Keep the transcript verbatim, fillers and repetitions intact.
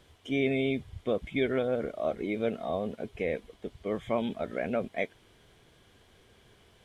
skinny, popular, or even own a cab to perform a random act.